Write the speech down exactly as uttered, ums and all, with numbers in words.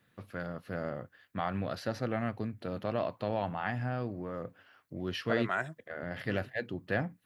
في في مع المؤسسة اللي أنا كنت طالع أتطوع معاها و... فرق وشوية معاها. آه، مم. خلافات وبتاع.